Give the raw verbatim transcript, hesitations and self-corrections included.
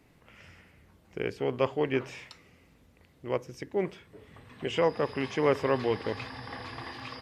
То есть вот доходит двадцать секунд, мешалка включилась в работу.